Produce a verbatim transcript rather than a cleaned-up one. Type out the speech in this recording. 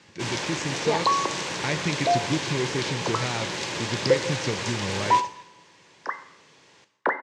The, the kissing talks, yeah. I think it's a good conversation to have with a great sense of humor, right?